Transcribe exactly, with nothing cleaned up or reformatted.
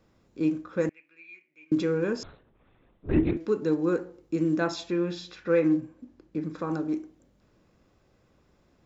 incredibly dangerous. You put the word industrial strength in front of it.